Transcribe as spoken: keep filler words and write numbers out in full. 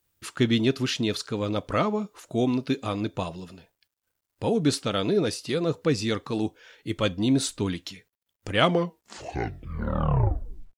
в кабинет Вышневского, направо в комнаты Анны Павловны. По обе стороны на стенах по зеркалу и под ними столики. Прямо вход.